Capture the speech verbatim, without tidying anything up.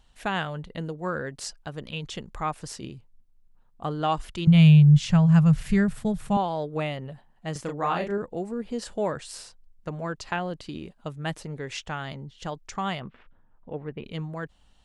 found in the words of an ancient prophecy. A lofty name shall have a fearful fall when, as the rider over his horse, the mortality of Metzengerstein shall triumph over the immortality